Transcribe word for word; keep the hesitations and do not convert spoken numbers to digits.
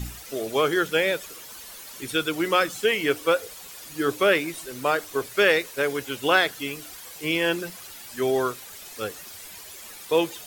for? Well, here's the answer. He said that we might see your, fa- your face and might perfect that which is lacking in your faith. Folks,